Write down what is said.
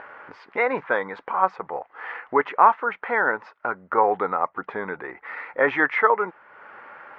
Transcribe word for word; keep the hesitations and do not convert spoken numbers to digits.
Anything is possible, which offers parents a golden opportunity. As your children